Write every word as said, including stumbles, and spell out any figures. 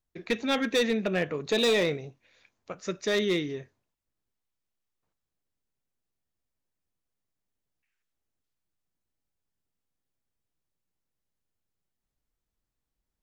कितना भी तेज इंटरनेट हो चलेगा ही नहीं, पर सच्चाई यही है।